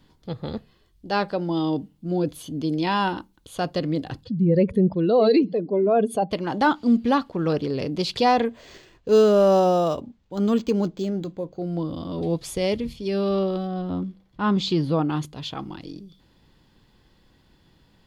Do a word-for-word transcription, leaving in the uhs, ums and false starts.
Uh-huh. Dacă mă muți din ea, s-a terminat. Direct în culori? Direct în culori s-a terminat. Da, îmi plac culorile. Deci chiar uh, în ultimul timp, după cum uh, observi, uh, am și zona asta așa mai...